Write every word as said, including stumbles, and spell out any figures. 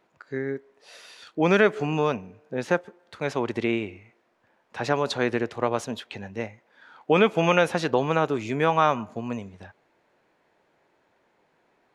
그 오늘의 본문을 통해서 우리들이 다시 한번 저희들을 돌아봤으면 좋겠는데, 오늘 본문은 사실 너무나도 유명한 본문입니다.